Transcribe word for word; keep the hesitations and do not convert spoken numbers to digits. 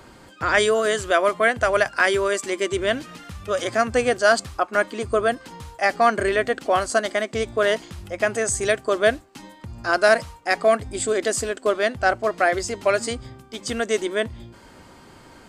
IOS ব্যবহার করেন তাহলে আইওএস লিখে দিবেন। তো এখান থেকে জাস্ট আপনারা ক্লিক করবেন অ্যাকাউন্ট রিলেটেড কনসার্ন, এখানে ক্লিক করে এখান থেকে সিলেক্ট করবেন আদার অ্যাকাউন্ট ইস্যু, এটা সিলেক্ট করবেন। তারপর প্রাইভেসি পলিসি টিক চিহ্ন দিয়ে দিবেন।